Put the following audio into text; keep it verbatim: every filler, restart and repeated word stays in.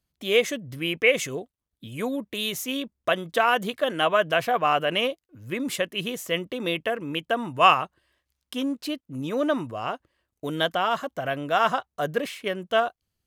इत्येषु द्वीपेषु U T C पञ्चाधिकनवदशवादने विंशतिः centimetre मितं वा किञ्चित् न्यूनं वा उन्नताः तरङ्गाः अदृश्यन्त।